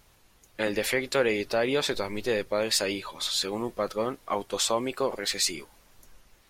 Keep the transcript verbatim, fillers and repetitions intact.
El defecto hereditario se transmite de padres a hijos, según un patrón autosómico recesivo.